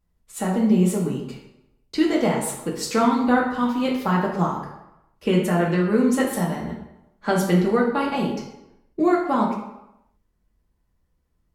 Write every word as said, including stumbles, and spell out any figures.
Seven days a week. To the desk with strong dark coffee at five o'clock. Kids out of their rooms at seven. Husband to work by eight. Work while